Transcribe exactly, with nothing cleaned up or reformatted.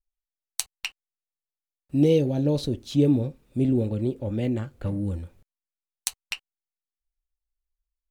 Ne waloso chiemo miluongo ni omena kawuono